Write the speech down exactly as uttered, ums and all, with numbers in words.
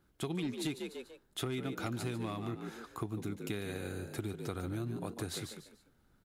조금 일찍 저희 이런 감사의 마음을 그분들께 드렸더라면 어땠을까?